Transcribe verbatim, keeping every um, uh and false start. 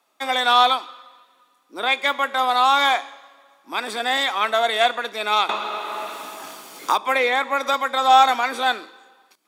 ங்களினாலும் நிறைக்கப்பட்டவனாக மனுஷனை ஆண்டவர் ஏற்படுத்தினார். அப்படி ஏற்படுத்தப்பட்டதான மனுஷன்